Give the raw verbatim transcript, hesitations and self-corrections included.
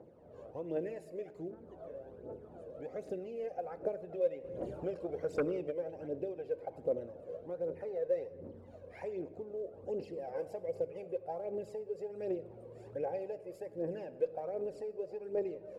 هم ناس ملكوا بحسن نية العقارات الدولية، ملكوا بحسن نية بمعنى أن الدولة جت حطتها لنا. مثلا الحي هذايا حي كله أنشئ عام سبعة وسبعين بقرار من السيد وزير المالية، العائلات اللي ساكنة هنا بقرار من السيد وزير المالية.